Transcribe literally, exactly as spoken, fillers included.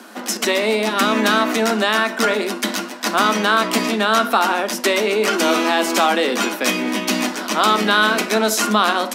Today I'm not feeling that great. I'm not catching on fire today. Love has started to fade. I'm not gonna smile